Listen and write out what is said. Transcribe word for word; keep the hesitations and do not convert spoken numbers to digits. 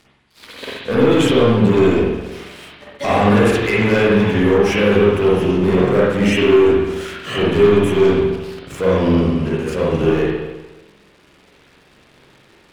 En dat is dan de aanhef inleiding die ook zeggen tot het meer praktische gedeelte van de, van de